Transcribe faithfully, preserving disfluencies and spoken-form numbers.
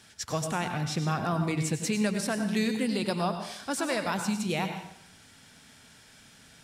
skråstreg arrangementer og melde sig til, når vi sådan løbende lægger dem op. Og så vil jeg bare sige til jer,